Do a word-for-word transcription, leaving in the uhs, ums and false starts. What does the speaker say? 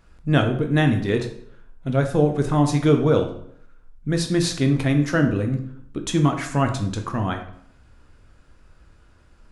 No, but Nanny did, and I thought with hearty goodwill. Miss Miskin came trembling, but too much frightened to cry.